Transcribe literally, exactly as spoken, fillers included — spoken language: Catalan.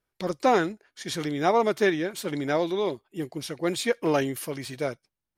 Per tant, si s'eliminava la matèria, s'eliminava el dolor i, en conseqüència, la infelicitat.